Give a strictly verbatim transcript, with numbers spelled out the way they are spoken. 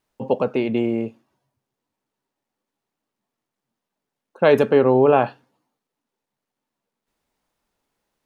ปกติดี ใครจะไปรู้ล่ะ